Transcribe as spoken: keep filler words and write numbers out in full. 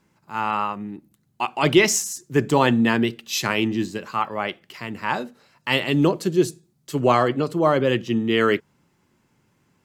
um, I, I guess the dynamic changes that heart rate can have, and, and not to just to worry, not to worry about a generic